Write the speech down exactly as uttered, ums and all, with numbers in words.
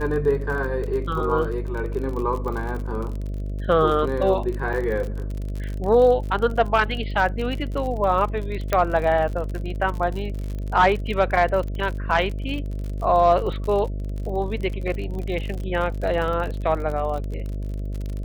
मैंने देखा है एक हाँ, ब्लॉग एक लड़की ने ब्लॉग बनाया था, हाँ, उसमें तो दिखाया गया था वो अनंत अंबानी की शादी हुई थी तो वहाँ पे भी स्टॉल लगाया था। उसने नीता अंबानी आई थी बकायदा, उसके यहाँ खाई थी और उसको वो भी देखी गई थी इन्विटेशन की यहाँ का यहाँ स्टॉल लगा हुआ के।